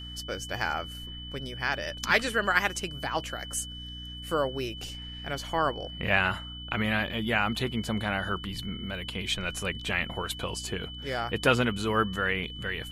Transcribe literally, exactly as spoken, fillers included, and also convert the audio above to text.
supposed to have when you had it. I just remember I had to take Valtrex for a week, and it was horrible. Yeah. I mean, I, yeah, I'm taking some kind of herpes medication that's like giant horse pills, too. Yeah. It doesn't absorb very, very